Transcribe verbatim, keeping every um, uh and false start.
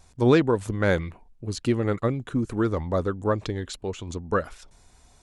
The labor of the men was given an uncouth rhythm by their grunting expulsions of breath.